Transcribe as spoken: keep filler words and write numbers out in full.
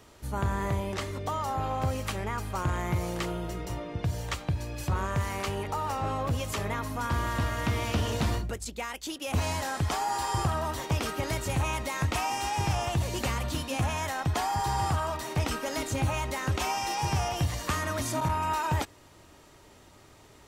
Fine, oh, you turn out fine. Fine, oh, you turn out fine. But you gotta keep your head up, oh, and you can let your head down, hey. You gotta keep your head up, oh, and you can let your head down, hey. I know it's hard.